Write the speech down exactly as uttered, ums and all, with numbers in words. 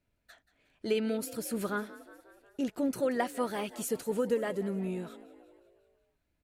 Les monstres souverains, ils contrôlent la forêt qui se trouve au-delà de nos murs.